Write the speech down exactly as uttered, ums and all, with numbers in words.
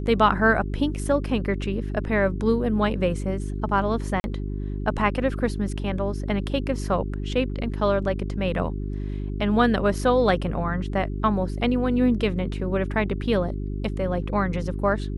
They bought her a pink silk handkerchief, a pair of blue and white vases, a bottle of scent, a packet of Christmas candles, and a cake of soap, shaped and colored like a tomato, and one that was so like an orange that almost anyone you had given it to would have tried to peel it, if they liked oranges, of course.